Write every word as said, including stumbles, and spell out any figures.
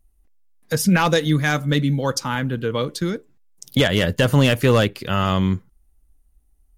It's now that you have maybe more time to devote to it. Yeah, yeah, definitely. I feel like um,